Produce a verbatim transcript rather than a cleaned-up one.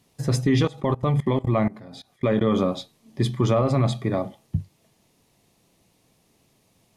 Aquestes tiges porten flors blanques, flairoses, disposades en espiral.